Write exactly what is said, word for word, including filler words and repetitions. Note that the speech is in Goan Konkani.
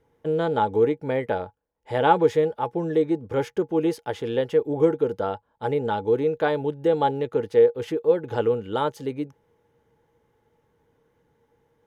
जेन्ना नागोरीक मेळटा, हेरां भशेन आपूण लेगीत भ्रश्ट पुलीस आशिल्ल्याचें उघड करता आनी नागोरीन कांय मुद्दे मान्य करचे अशी अट घालून लांच लेगीत